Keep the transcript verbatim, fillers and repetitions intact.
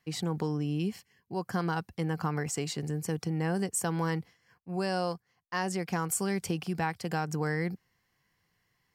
foundational belief will come up in the conversations. And so to know that someone will, as your counselor, take you back to God's word